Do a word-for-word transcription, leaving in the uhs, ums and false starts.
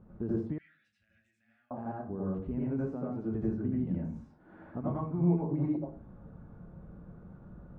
The Spirit now at work in the sons of disobedience, among whom we